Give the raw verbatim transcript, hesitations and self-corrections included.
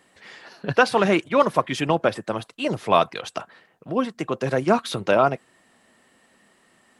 Tässä oli, hei, Jonfa kysyi nopeasti tämmöistä inflaatiosta. Voisitteko tehdä jakson tai ainakin